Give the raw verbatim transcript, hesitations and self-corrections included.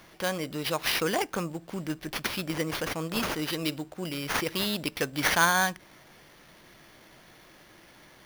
Et de Georges Chollet, comme beaucoup de petites filles des années soixante-dix, j'aimais beaucoup les séries des Clubs des Cinq.